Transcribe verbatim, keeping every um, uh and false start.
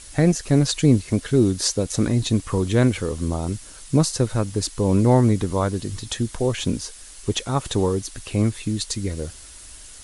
Hence Canestrini concludes that some ancient progenitor of man must have had this bone normally divided into two portions, which afterwards became fused together.